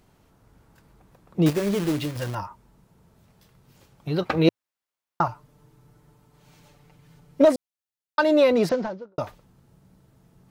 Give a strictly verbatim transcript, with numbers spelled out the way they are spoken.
你跟印度竞争啊？你这你啊？那是八零年你生产这个，